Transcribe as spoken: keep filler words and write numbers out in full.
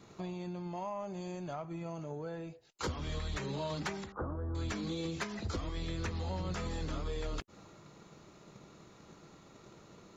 In the morning, I'll be on the way. Call me when you want, call me when you need. Call me in the morning, I'll be on the way.